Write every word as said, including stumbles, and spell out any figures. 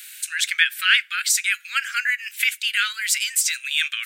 First commit five bucks to get one hundred fifty dollars instantly in bonus